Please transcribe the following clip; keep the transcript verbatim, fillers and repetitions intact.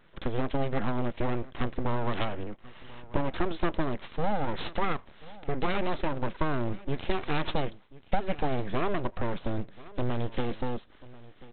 because you have to leave your home if you're uncomfortable or what have you. But when it comes to something like flu or strep, you're diagnosed over the phone. You can't actually physically examine the person in many cases.